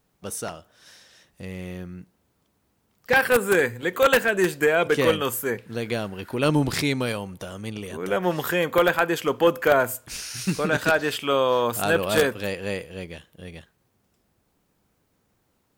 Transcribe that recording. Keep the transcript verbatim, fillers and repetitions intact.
בשר. ככה זה, לכל אחד יש דעה בכל כן, נושא. לגמרי, כולם מומחים היום, תאמין לי. כולם אתה. מומחים, כל אחד יש לו פודקאסט, כל אחד יש לו סנאפצ'אט. רגע, רגע, רגע.